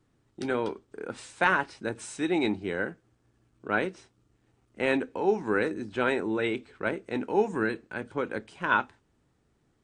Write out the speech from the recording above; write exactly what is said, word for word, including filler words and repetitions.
you know, a fat that's sitting in here, right? And over it, a giant lake, right? And over it, I put a cap